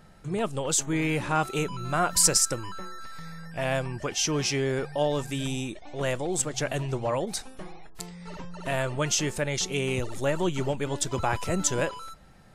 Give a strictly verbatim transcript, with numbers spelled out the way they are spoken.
You may have noticed we have a map system, um, which shows you all of the levels which are in the world. And um, once you finish a level, you won't be able to go back into it.